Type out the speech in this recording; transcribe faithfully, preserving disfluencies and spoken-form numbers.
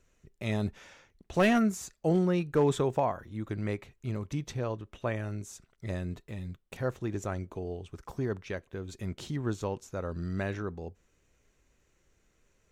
And plans only go so far. You can make, you know, detailed plans and and carefully designed goals with clear objectives and key results that are measurable.